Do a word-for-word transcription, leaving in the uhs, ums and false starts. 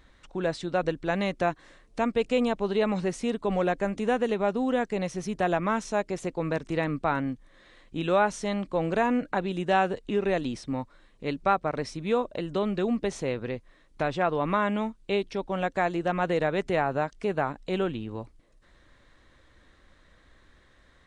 La ciudad del planeta, tan pequeña podríamos decir como la cantidad de levadura que necesita la masa que se convertirá en pan. Y lo hacen con gran habilidad y realismo. El Papa recibió el don de un pesebre, tallado a mano, hecho con la cálida madera veteada que da el olivo.